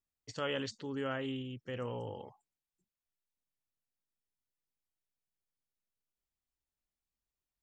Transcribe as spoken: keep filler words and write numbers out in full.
todavía el estudio ahí, pero